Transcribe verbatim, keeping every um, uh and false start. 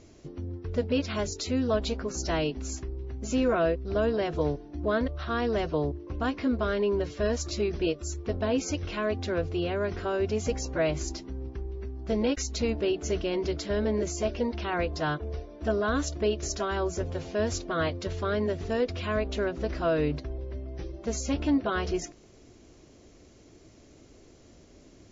The bit has two logical states. zero, low level, one, high level. By combining the first two bits, the basic character of the error code is expressed. The next two beats again determine the second character. The last beat styles of the first byte define the third character of the code. The second byte is